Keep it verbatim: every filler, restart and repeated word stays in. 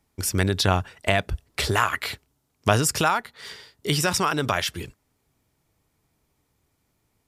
Manager-App Clark. Was ist Clark? Ich sag's mal an einem Beispiel.